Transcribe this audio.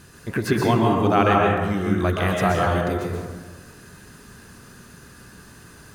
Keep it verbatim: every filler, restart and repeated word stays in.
and critique one move without it, you like anti everything.